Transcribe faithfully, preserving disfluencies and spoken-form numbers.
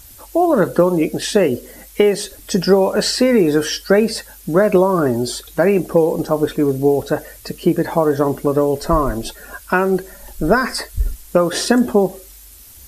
All that I've done, you can see, is to draw a series of straight red lines. Very important, obviously, with water to keep it horizontal at all times. And that, those simple